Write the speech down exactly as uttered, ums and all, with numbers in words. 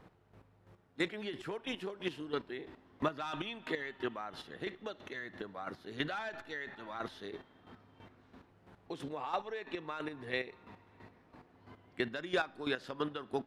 लेकिन ये छोटी छोटी सूरतें मज़ामीन के एतबार से, हिकमत के एतबार से, हिदायत के एतबार से उस मुहावरे के मानिंद है कि दरिया को या समंदर को